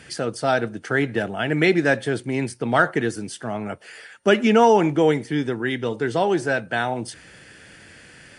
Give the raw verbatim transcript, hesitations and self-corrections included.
outside of the trade deadline. And maybe that just means the market isn't strong enough. But, you know, in going through the rebuild, there's always that balance.